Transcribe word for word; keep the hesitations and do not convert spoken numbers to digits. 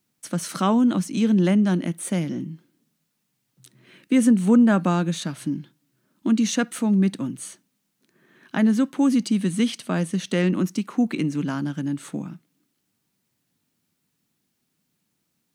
was Frauen aus ihren Ländern erzählen. Wir sind wunderbar geschaffen und die Schöpfung mit uns. Eine so positive Sichtweise stellen uns die Cook-Insulanerinnen vor.